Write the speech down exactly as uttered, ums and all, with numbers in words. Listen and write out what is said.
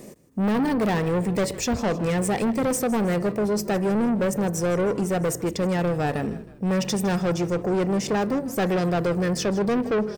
Na nagraniu widać przechodnia zainteresowanego pozostawionym bez nadzoru i zabezpieczenia rowerem. Mężczyzna chodzi wokół jednośladu, zagląda do wnętrza budynku